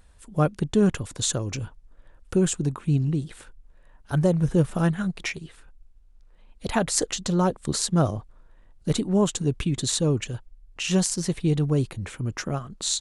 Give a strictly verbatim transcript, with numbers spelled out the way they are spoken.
wiped the dirt off the soldier, first with a green leaf, and then with her fine handkerchief. It had such a delightful smell that it was to the pewter soldier just as if he had awakened from a trance.